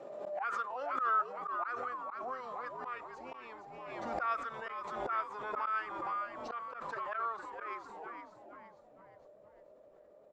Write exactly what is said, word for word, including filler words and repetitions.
As an owner, I went through with my team two thousand eight, two thousand nine, jumped up to aerospace.